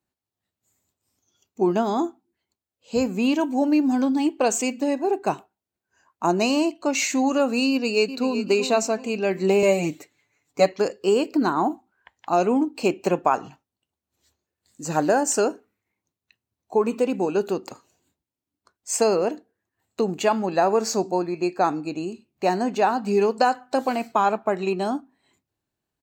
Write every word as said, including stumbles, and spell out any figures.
पुणं हे वीरभूमी म्हणूनही प्रसिद्ध आहे बरं का. अनेक शूरवीर येथून देशासाठी लढले आहेत. त्यातलं एक नाव अरुण खेत्रपाल. झालं असं, कोणीतरी बोलत होतं, सर, तुमच्या मुलावर सोपवलेली कामगिरी त्यानं ज्या धीरोदात्तपणे पार पडली ना,